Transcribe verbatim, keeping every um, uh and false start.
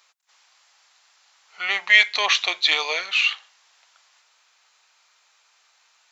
Люби то, что делаешь.